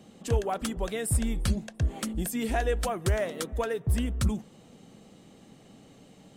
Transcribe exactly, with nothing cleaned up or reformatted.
Joe, why people can see you. You see heliport red, quality blue.